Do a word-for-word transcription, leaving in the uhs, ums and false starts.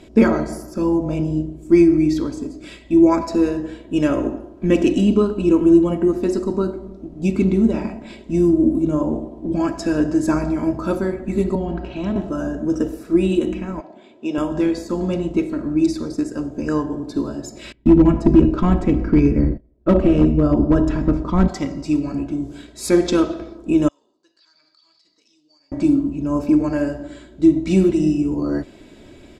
There are so many free resources. You want to, you know, make an ebook, you don't really want to do a physical book, you can do that. You, you know, want to design your own cover, you can go on Canva with a free account. You know, there's so many different resources available to us. You want to be a content creator. Okay, well, what type of content do you want to do? Search up, you know, the kind of content that you want to do. You know, if you want to do beauty or